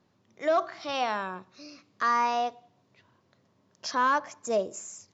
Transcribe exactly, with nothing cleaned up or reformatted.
Look here, I chalk this.